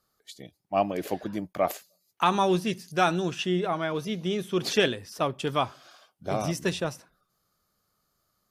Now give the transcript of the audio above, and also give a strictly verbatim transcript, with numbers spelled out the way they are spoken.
Știi? Mamă, e făcut din praf. Am auzit, da, nu, și am mai auzit din surcele sau ceva. Da. Există și asta.